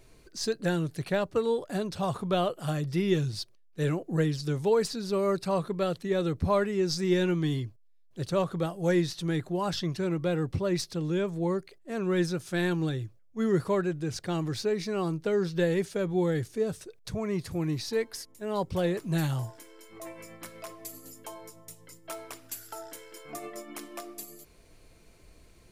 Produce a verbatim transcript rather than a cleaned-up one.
sit down at the Capitol and talk about ideas. They don't raise their voices or talk about the other party as the enemy. They talk about ways to make Washington a better place to live, work, and raise a family. We recorded this conversation on Thursday, February fifth, twenty twenty-six, and I'll play it now.